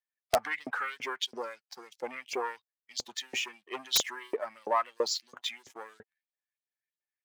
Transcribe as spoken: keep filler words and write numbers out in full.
a big encourager to the to the financial institution industry. Um, a lot of us look to you for